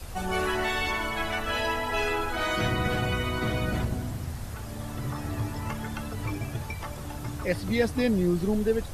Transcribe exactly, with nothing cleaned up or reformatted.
S B S ਦੇ news room ਦੇ ਵਿੱਚ